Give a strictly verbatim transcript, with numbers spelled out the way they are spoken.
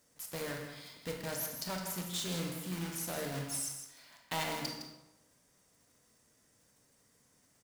It's there because toxic shame fuels silence, and